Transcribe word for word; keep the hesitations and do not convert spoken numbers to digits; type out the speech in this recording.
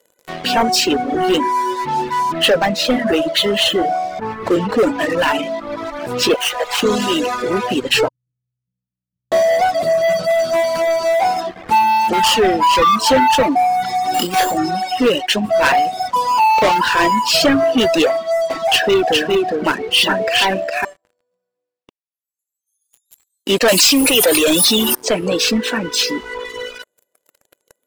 飘起无影。这般天雷之势滚滚而来，解释了秋意无比的爽。不是人间重，一同月中来。广寒香一点，吹得吹得满山开开。一段清丽的涟漪在内心泛起，